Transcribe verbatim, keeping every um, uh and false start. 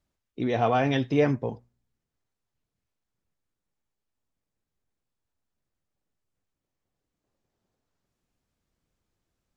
y viajabas en el tiempo.